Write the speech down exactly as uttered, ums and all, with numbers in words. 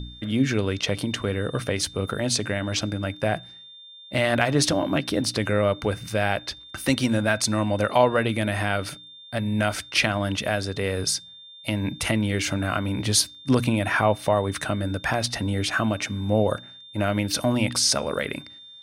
usually checking Twitter or Facebook or Instagram or something like that. And I just don't want my kids to grow up with that, thinking that that's normal. They're already going to have enough challenge as it is in ten years from now. I mean, just looking at how far we've come in the past ten years, how much more, you know, I mean, it's only accelerating.